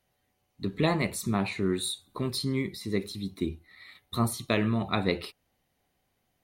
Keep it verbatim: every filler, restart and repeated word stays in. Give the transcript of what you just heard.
The Planet Smashers continue ses activités, principalement avec '.